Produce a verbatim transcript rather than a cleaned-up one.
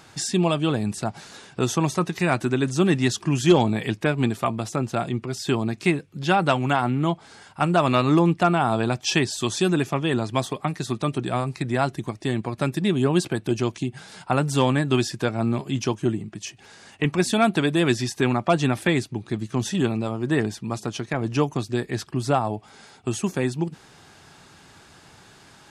la violenza. Eh, sono state create delle zone di esclusione, e il termine fa abbastanza impressione, che già da un anno andavano ad allontanare l'accesso sia delle favelas, ma so, anche soltanto di, anche di altri quartieri importanti di Rio rispetto ai giochi, alla zona dove si terranno i giochi olimpici. È impressionante vedere, esiste una pagina Facebook che vi consiglio di andare a vedere, basta cercare Jocos de Exclusão su Facebook.